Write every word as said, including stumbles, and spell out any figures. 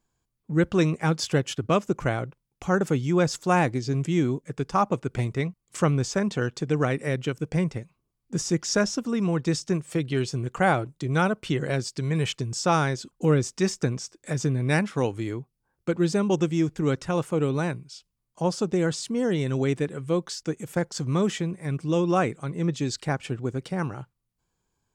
Rippling outstretched above the crowd, part of a U S flag is in view at the top of the painting, from the center to the right edge of the painting. The successively more distant figures in the crowd do not appear as diminished in size or as distanced as in a natural view, but resemble the view through a telephoto lens. Also, they are smeary in a way that evokes the effects of motion and low light on images captured with a camera.